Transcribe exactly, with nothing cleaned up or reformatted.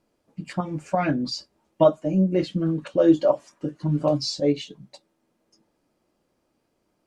become friends, but the Englishman closed off the conversation.